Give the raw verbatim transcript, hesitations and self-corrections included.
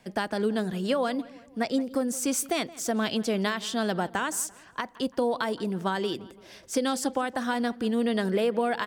Nagtatalo ng reyon na inconsistent sa mga international na batas at ito ay invalid. Sinusuportahan ng pinuno ng Labor